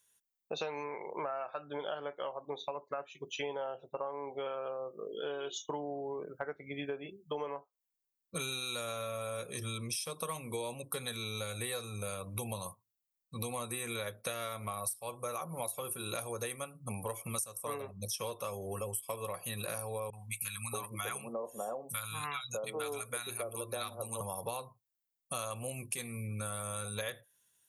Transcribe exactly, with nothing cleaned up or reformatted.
مثلًا مع حد من أهلك أو حد من أصحابك تلعبش كوتشينة، شطرنج، آآ سكرو، الحاجات الجديدة دي، دومينو؟ ال ال مش شطرنج، هو ممكن ال اللي هي الدومنة. الدومنة دي اللي لعبتها مع أصحابي، بالعبها مع أصحابي في القهوة دايمًا، لمّا باروح مثلًا أتفرج على إمم. الماتشات أو لو صحابي رايحين القهوة وبيكلموني أروح معاهم، بيكلموني أروح معاهم. فالقعدة دي إمم. أغلبها إن إحنا بنقعد نلعب دومنة مع بعض. آآ ممكن لعبت